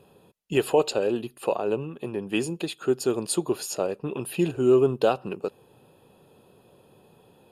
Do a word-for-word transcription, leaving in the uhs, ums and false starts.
Ihr Vorteil liegt vor allem in den wesentlich kürzeren Zugriffszeiten und viel höheren Datenübertragungsraten.